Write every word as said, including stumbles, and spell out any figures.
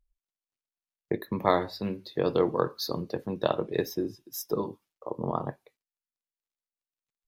The comparison to other works on different databases is still problematic.